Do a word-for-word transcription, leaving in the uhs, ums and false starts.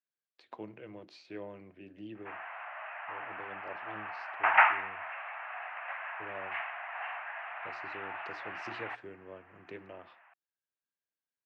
Die Grundemotionen wie Liebe oder eben auch Angst oder, oder weißt du, so, dass wir uns sicher fühlen wollen und demnach